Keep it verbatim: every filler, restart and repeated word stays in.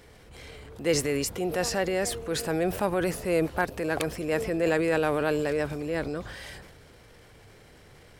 desde distintas áreas, pues también favorece en parte la conciliación de la vida laboral y la vida familiar, ¿no?